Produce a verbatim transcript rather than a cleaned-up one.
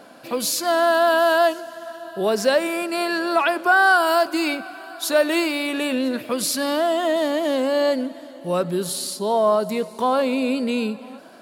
حسين وزين العباد سليل الحسين وبالصادقين